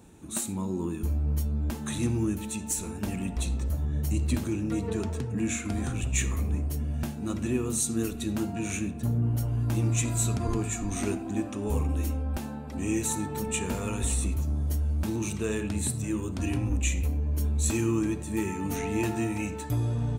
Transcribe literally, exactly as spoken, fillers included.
смолою. К нему и птица не летит, и тигр не идет, лишь вихрь черный на древо смерти набежит и мчится прочь уже тлетворный. И если туча оросит, блуждая лист его дремучий, с его ветвей уж ядовит